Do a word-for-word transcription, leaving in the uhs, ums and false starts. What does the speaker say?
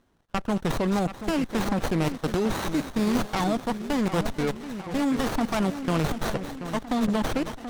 Rappelons que seulement quelques centimètres d'eau suffisent à emporter une voiture, et on ne descend pas non plus dans les sous-sols. Hortense Blanchet ?